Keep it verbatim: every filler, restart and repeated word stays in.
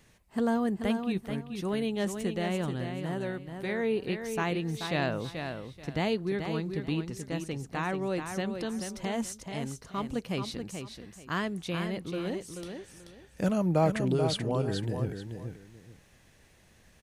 Hello, and thank Hello, you for thank joining you for us joining today us on today another, on another very, very exciting, exciting show. show. Today we're today going, we're to, be going discussing to be discussing thyroid, thyroid symptoms, symptoms, tests, and, and complications. complications. I'm Janet, I'm Janet Lewis. Lewis. And I'm Doctor Lewis Wondering.